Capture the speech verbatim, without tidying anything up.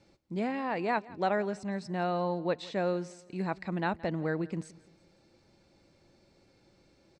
Yeah, yeah. Let our listeners know what shows you have coming up and where we can